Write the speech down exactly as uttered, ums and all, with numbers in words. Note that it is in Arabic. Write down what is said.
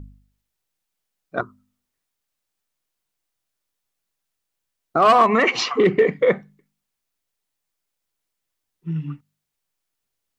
اه ماشي.